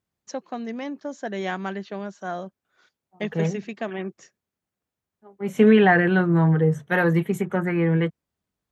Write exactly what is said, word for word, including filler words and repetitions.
Esos condimentos se le llama lechón asado, Ok. específicamente. Son muy similares los nombres, pero es difícil conseguir un lechón.